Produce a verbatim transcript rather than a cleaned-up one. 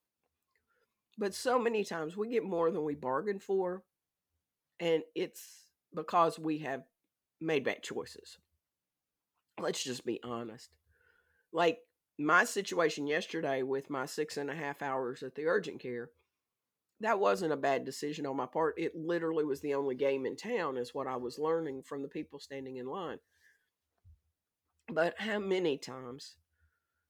But so many times we get more than we bargained for, and it's because we have made bad choices. Let's just be honest. Like my situation yesterday with my six and a half hours at the urgent care, that wasn't a bad decision on my part. It literally was the only game in town, is what I was learning from the people standing in line. But how many times